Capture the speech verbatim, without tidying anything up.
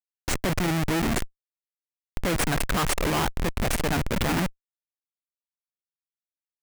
a green breed. Those must cost a lot to test it on vagina.